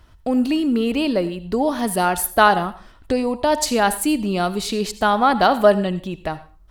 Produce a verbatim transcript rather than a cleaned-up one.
Only ਮੇਰੇ ਲਈ ਦੋ ਹਜ਼ਾਰ ਸਤਾਰਾਂ ਟੋਯੋਟਾ ਛਿਆਸੀ ਦੀਆਂ ਵਿਸ਼ੇਸ਼ਤਾਵਾਂ ਦਾ ਵਰਣਨ ਕੀਤਾ।